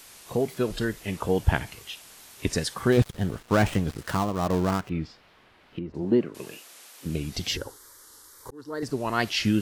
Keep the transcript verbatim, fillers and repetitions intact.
Cold filtered and cold packaged. It's as crisp and refreshing as the Colorado Rockies. It is literally made to chill. Coors Light is the one I choose